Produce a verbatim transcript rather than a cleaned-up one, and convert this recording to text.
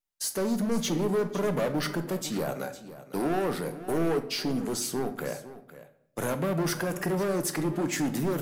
стоит молчаливая прабабушка Татьяна, тоже очень высокая. Прабабушка открывает скрипучую дверцу